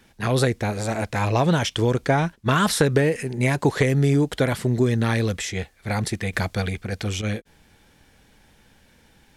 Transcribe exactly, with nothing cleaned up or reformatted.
naozaj tá, tá hlavná štvorka má v sebe nejakú chémiu, ktorá funguje najlepšie v rámci tej kapely, pretože